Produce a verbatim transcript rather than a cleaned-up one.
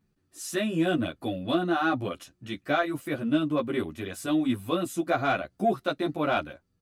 Sem Ana, com Ana Abbott, de Caio Fernando Abreu, direção Ivan Sugahara, curta temporada.